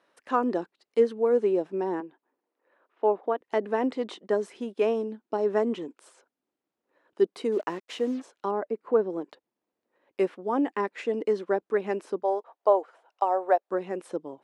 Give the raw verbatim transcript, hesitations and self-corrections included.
conduct is worthy of man. For what advantage does he gain by vengeance? The two actions are equivalent. If one action is reprehensible, both are reprehensible.